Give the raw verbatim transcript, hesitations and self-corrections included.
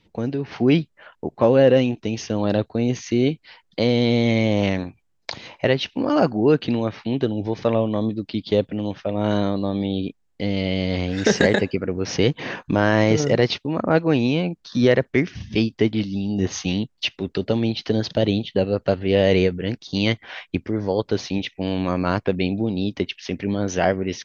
Quando eu fui, o qual era a intenção? Era conhecer. eh, Era tipo uma lagoa que não afunda, não vou falar o nome do que que é para não falar o nome é, incerto aqui para você, mas Ah, era tipo uma lagoinha que era perfeita de linda, assim, tipo totalmente transparente, dava para ver a areia branquinha e por volta, assim, tipo uma mata bem bonita, tipo sempre umas árvores